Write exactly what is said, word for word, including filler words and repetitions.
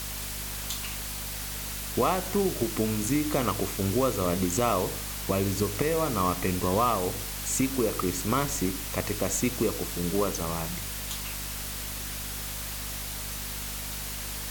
Watu hupumzika na kufungua zawadi zao walizopewa na wapendwa wao siku ya Krismasi katika siku ya kufungua zawadi.